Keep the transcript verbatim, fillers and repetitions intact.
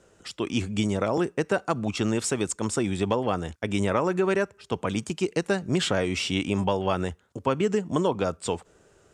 что их генералы – это обученные в Советском Союзе болваны, а генералы говорят, что политики – это мешающие им болваны. У победы много отцов.